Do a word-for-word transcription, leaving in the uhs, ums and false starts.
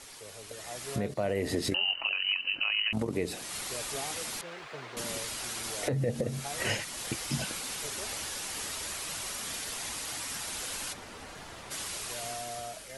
Me parece, sí. Hamburguesa.